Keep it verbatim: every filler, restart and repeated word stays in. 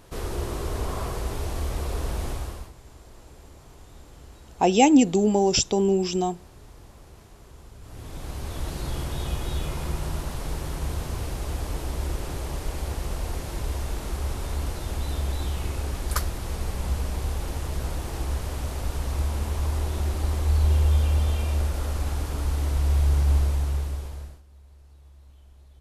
А я не думала, что нужно.